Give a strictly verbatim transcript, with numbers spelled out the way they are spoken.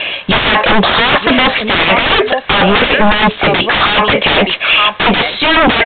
You have impossible standards of what it means to be competent, and assume that